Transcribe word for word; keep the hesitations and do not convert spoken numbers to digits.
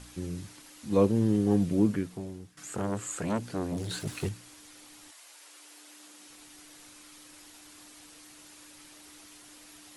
Logo um hambúrguer com frango frito e não sei o que.